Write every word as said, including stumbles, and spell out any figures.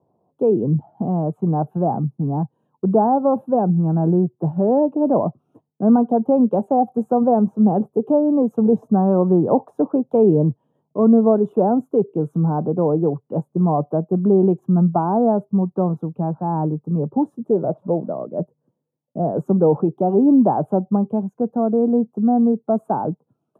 in eh, sina förväntningar. Och där var förväntningarna lite högre då. Men man kan tänka sig, eftersom vem som helst, det kan ju ni som lyssnar och vi också skicka in. Och nu var det tjugoett stycken som hade då gjort estimat, att det blir liksom en bias mot de som kanske är lite mer positiva till bolaget. Eh, som då skickar in där. Så att man kanske ska ta det lite med en nypa salt.